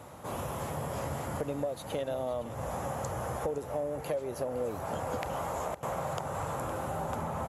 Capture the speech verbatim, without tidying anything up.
pretty much can um, hold his own, carry his own weight.